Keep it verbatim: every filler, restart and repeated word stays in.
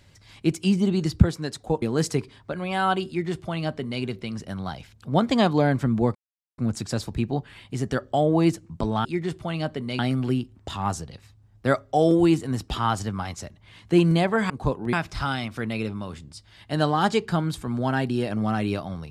It's easy to be this person that's, quote, realistic, but in reality, you're just pointing out the negative things in life. One thing I've learned from working with successful people is that they're always blind. You're just pointing out the blindly positive. They're always in this positive mindset. They never, quote, have time for negative emotions. And the logic comes from one idea and one idea only.